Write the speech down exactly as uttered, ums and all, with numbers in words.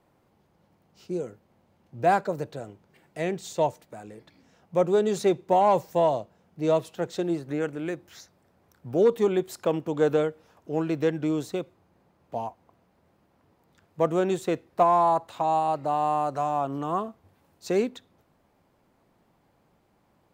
here, back of the tongue and soft palate. But when you say pa, fa, the obstruction is near the lips. Both your lips come together, only then do you say pa. But when you say ta, tha, da, da, na, say it.